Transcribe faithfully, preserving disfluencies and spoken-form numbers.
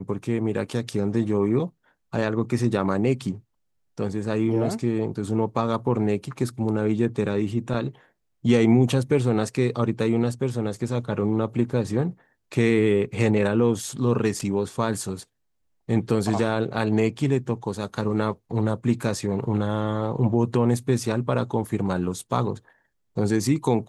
porque mira que aquí donde yo vivo hay algo que se llama Nequi. Entonces hay unos ¿Ya? que, entonces uno paga por Nequi, que es como una billetera digital, y hay muchas personas que, ahorita hay unas personas que sacaron una aplicación que genera los, los recibos falsos. Entonces ya al, al Nequi le tocó sacar una, una aplicación, una, un botón especial para confirmar los pagos. Entonces sí, con,